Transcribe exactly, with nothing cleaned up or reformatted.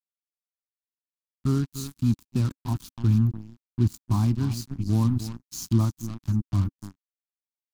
Birds eat their offspring with spiders, worms, slugs, and bugs.